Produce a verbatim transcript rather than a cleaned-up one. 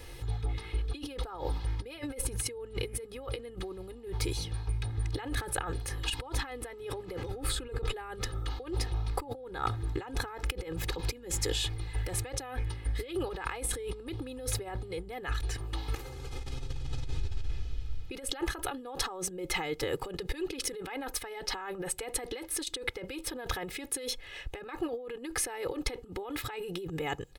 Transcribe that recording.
I G Bau. Mehr Investitionen in SeniorInnenwohnungen nötig. Landratsamt. Sporthallensanierung der Berufsschule geplant. Und Corona. Landrat gedämpft optimistisch. Das Wetter. Regen oder Eisregen mit Minuswerten in der Nacht. Wie das Landratsamt Nordhausen mitteilte, konnte pünktlich zu den Weihnachtsfeiertagen das derzeit letzte Stück der B zweihundertdreiundvierzig bei Mackenrode, Nüxey und Tettenborn freigegeben werden.